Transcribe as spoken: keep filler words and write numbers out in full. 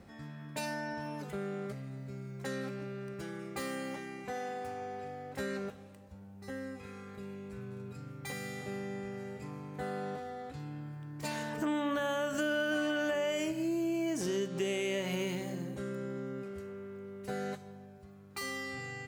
Another lazy day ahead.